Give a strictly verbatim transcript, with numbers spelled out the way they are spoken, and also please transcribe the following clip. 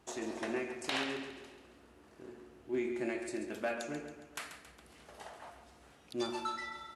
Connected, we connecting the battery. Now